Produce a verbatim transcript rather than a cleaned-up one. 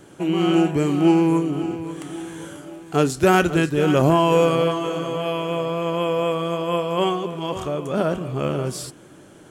بمون از درد دلها ما خبر هست.